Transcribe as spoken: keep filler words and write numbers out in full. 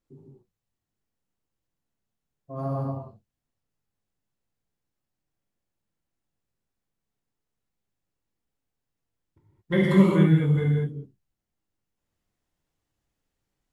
हाँ बिल्कुल बिल्कुल बिल्कुल।